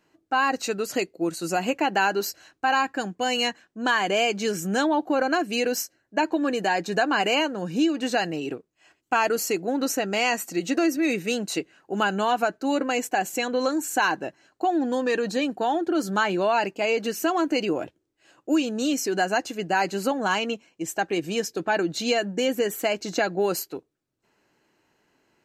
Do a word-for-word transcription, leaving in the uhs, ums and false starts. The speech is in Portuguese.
parte dos recursos arrecadados para a campanha Maré diz não ao coronavírus, da comunidade da Maré, no Rio de Janeiro. Para o segundo semestre de dois mil e vinte, uma nova turma está sendo lançada, com um número de encontros maior que a edição anterior. O início das atividades online está previsto para o dia dezessete de agosto.